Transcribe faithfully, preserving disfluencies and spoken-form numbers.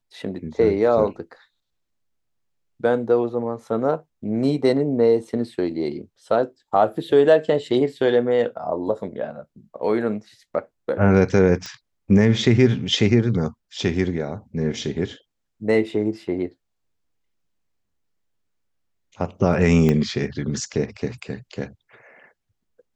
Şimdi Güzel T'yi güzel. aldık. Ben de o zaman sana Niğde'nin N'sini söyleyeyim. Saat harfi söylerken şehir söylemeye Allah'ım yarabbim. Oyunun hiç bak ben Evet evet. Nevşehir şehir mi? Şehir ya. Nevşehir. Nevşehir şehir. Hatta en yeni şehrimiz ke ke ke ke.